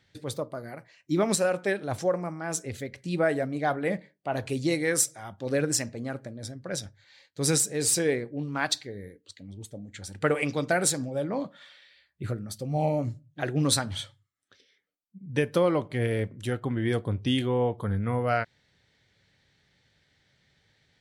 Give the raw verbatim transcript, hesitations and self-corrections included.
dispuesto a pagar y vamos a darte la forma más efectiva y amigable para que llegues a poder desempeñarte en esa empresa. Entonces es eh, un match que, pues, que nos gusta mucho hacer. Pero encontrar ese modelo, híjole, nos tomó algunos años. De todo lo que yo he convivido contigo, con Enova,